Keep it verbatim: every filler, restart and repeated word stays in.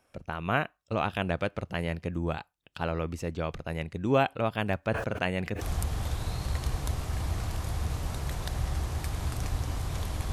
Pertama, lo akan dapat pertanyaan kedua. Kalau lo bisa jawab pertanyaan kedua, lo akan dapat pertanyaan ketiga.